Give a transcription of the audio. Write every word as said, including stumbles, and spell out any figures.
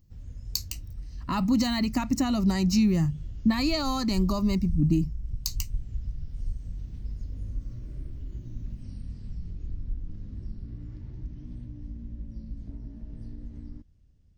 Abuja na the capital of Nigeria. Na here all them government people dey.